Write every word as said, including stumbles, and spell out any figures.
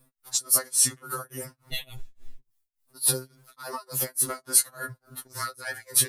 So it's like a super guardian. Yeah. So I'm on the fence about this card without diving into